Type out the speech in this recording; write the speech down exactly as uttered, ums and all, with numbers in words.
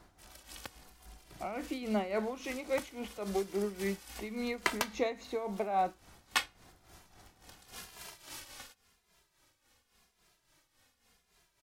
Афина, я больше не хочу с тобой дружить. Ты мне включай все обратно.